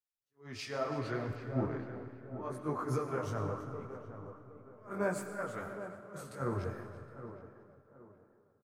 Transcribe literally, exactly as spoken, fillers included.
Оружием фигуры. Воздух задрожал. Парная стража. Оружие.